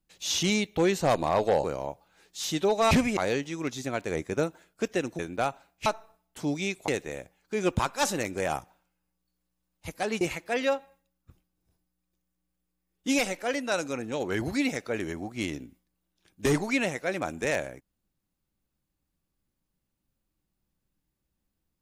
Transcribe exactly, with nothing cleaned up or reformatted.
시 도의사 뭐하고요? 시도가 협의 과열지구를 지정할 때가 있거든. 그때는 된다. 투기 해야 돼. 그 이걸 바꿔서 낸 거야. 헷갈리지? 헷갈려? 이게 헷갈린다는 거는요. 외국인이 헷갈려. 외국인. 내국인은 헷갈리면 안 돼.